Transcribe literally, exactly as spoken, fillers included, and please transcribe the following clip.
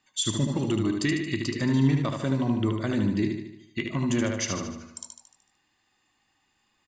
Ce concours de beauté était animé par Fernando Allende et Angela Chow.